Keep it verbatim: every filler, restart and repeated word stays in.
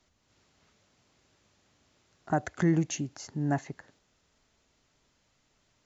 отключить нафиг